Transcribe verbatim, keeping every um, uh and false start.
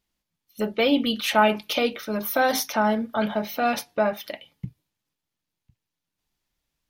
The baby tried cake for the first time on her first birthday.